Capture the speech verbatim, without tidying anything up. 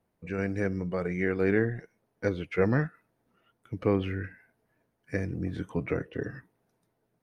joined him about a year later as a drummer, composer, and musical director.